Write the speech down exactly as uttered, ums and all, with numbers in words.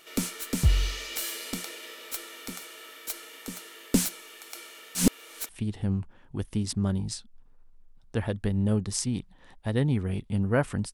Feed him with these monies. There had been no deceit, at any rate in reference